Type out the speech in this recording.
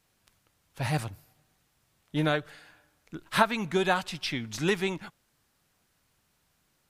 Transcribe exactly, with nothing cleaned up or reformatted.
for heaven. You know, having good attitudes, living